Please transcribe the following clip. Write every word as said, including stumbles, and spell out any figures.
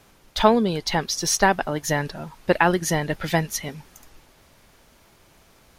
Ptolemy attempts to stab Alexander, but Alexander prevents him.